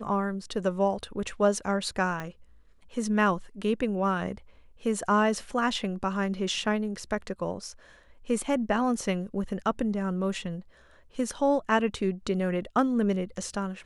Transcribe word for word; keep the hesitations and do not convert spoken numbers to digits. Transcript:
arms to the vault which was our sky, his mouth gaping wide, his eyes flashing behind his shining spectacles, his head balancing with an up-and-down motion. His whole attitude denoted unlimited astonishment.